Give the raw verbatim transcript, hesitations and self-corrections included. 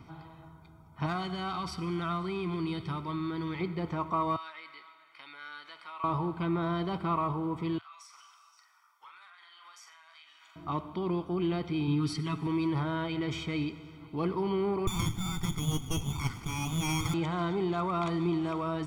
هذا أصل عظيم يتضمن عدة قواعد كما ذكره كما ذكره في الأصل. ومعنى الوسائل الطرق التي يسلك منها إلى الشيء، والأمور التي تتوضح أحكامها من لوازم